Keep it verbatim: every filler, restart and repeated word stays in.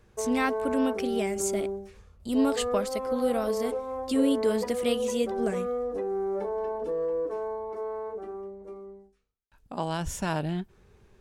desenhado por uma criança e uma resposta calorosa de um idoso da freguesia de Belém. Olá, Sara.